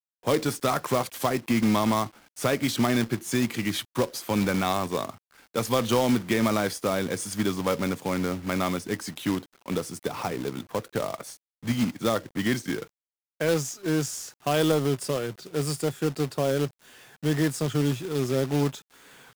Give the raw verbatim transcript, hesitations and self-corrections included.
Heute StarCraft Fight gegen Mama. Zeig ich meinen P C, kriege ich Props von der NASA. Das war Joe mit Gamer Lifestyle. Es ist wieder soweit, meine Freunde. Mein Name ist Execute und das ist der High Level Podcast. Digi, sag, wie geht es dir? Es ist High Level Zeit. Es ist der vierte Teil. Mir geht's natürlich äh, sehr gut.